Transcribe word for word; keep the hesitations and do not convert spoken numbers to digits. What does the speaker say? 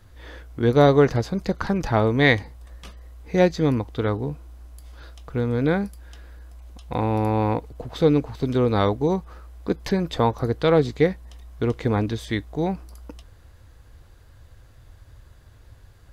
외곽을 다 선택한 다음에 해야지만 먹더라고. 그러면은 어, 곡선은 곡선대로 나오고 끝은 정확하게 떨어지게 이렇게 만들 수 있고,